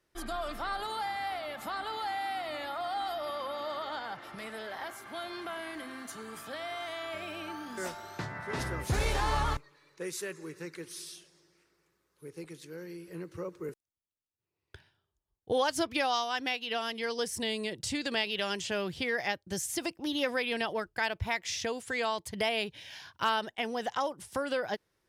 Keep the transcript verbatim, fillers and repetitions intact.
Going far away, far away, oh, may the last one burn into flames. Freedom. They said we think it's we think it's very inappropriate. What's up, y'all? I'm Maggie Dawn. You're listening to the Maggie Dawn Show here at the Civic Media Radio Network. Got a packed show for y'all today, um, and without further ado,